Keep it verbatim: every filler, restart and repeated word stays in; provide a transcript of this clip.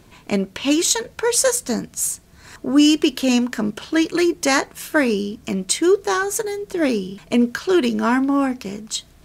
and patient persistence, we became completely debt-free in two thousand three, including our mortgage.